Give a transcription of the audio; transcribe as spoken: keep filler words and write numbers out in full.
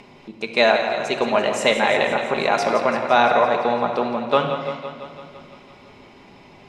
y que queda así como la escena de la oscuridad, solo con espada roja y como mató un montón.